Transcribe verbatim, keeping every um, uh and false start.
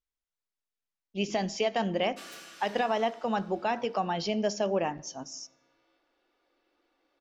Llicenciat en Dret, ha treballat com a advocat i com a agent d'assegurances.